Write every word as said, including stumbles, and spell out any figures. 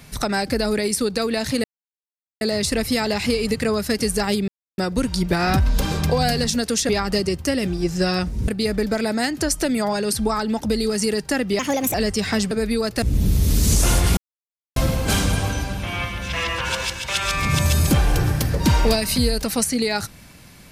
وفق ما أكده رئيس الدولة خلال إشرافه على إحياء ذكرى وفاة الزعيم بورقيبة. ولجنة الشباب إعداد التلاميذ. التربية بالبرلمان تستمع الأسبوع المقبل لوزير التربية حول مسألة حجب الشباب والتربية. وفي تفاصيل أخرى